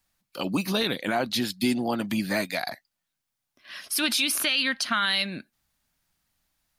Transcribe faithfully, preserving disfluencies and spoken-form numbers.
a week later, and I just didn't want to be that guy. So would you say your time